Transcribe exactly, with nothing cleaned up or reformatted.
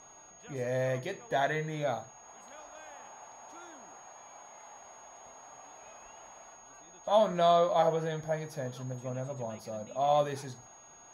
Yeah, get that in here. Oh no, I wasn't even paying attention. They've gone down the blind side. Oh, this is